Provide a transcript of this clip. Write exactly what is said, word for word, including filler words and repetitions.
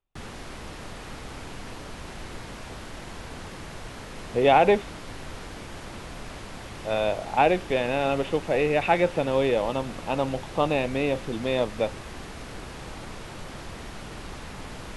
هي عارف. آه عارف يعني، انا أنا بشوفها ايه، هي حاجة ثانوية، وانا م- انا مقتنع مية في المية بده.